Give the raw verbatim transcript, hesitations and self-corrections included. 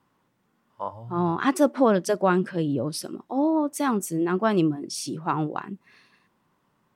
哦哦啊，这破了这关可以有什么？哦，这样子，难怪你们喜欢玩。